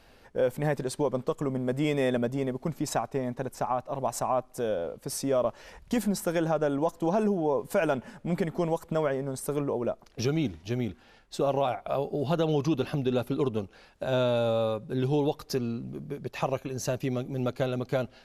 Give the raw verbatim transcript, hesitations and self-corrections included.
في نهاية الأسبوع بنتقلوا من مدينة لمدينة، بيكون في ساعتين ثلاث ساعات أربع ساعات في السيارة، كيف نستغل هذا الوقت وهل هو فعلا ممكن يكون وقت نوعي إنه نستغله أو لا؟ جميل جميل، سؤال رائع، وهذا موجود الحمد لله في الأردن، آه اللي هو الوقت اللي بيتحرك الإنسان فيه من مكان لمكان